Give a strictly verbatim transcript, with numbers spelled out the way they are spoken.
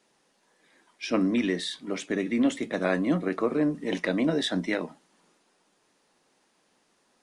Son miles los peregrinos que cada año recorren el Camino de Santiago.